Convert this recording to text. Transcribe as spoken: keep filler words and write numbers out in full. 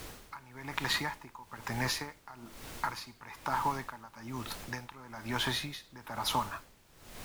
A nivel eclesiástico pertenece al arciprestazgo de Calatayud, dentro de la diócesis de Tarazona.